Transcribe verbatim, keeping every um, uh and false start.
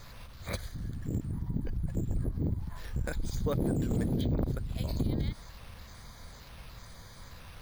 I just love the dimensions.